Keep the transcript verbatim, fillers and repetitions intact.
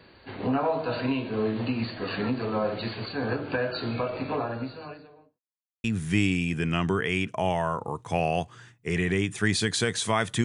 Una volta finito il disco, finito la registrazione del pezzo, in particolare mi sono reso conto. V, the number eight R, or call eight eight eight, three six six, five two